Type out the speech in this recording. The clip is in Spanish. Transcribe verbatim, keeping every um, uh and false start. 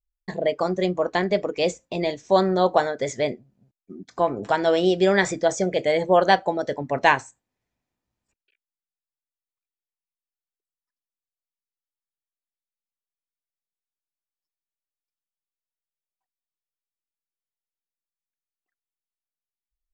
recontra importante porque es en el fondo cuando te ven, con- cuando vení- viene una situación que te desborda, cómo te comportás.